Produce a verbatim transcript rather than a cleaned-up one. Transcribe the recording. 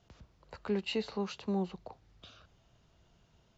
включи слушать музыку